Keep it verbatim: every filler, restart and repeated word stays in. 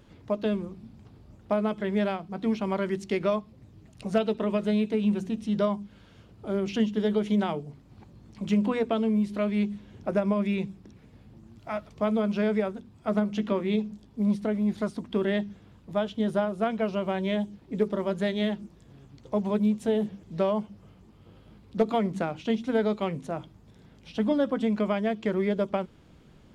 potem pana premiera Mateusza Morawieckiego za doprowadzenie tej inwestycji do e, szczęśliwego finału. Dziękuję panu ministrowi Adamowi, a, panu Andrzejowi Adamczykowi, ministrowi infrastruktury, właśnie za zaangażowanie i doprowadzenie obwodnicy do, do końca, szczęśliwego końca. Szczególne podziękowania kieruję do pana